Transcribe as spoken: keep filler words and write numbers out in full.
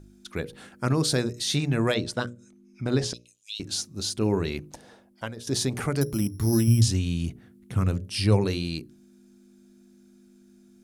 script, and also that she narrates that Melissa narrates the story, and it's this incredibly breezy, kind of jolly